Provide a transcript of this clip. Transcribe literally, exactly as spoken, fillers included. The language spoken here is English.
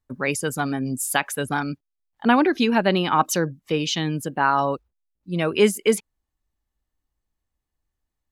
racism and sexism. And I wonder if you have any observations about, you know, is is